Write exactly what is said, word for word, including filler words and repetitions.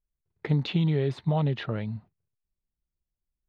Continuous monitoring